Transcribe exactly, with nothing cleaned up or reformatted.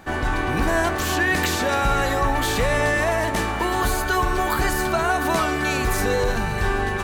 Naprzykrzają się